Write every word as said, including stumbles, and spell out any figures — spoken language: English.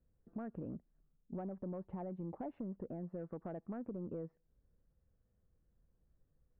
marketing. One of the most challenging questions to answer for product marketing is,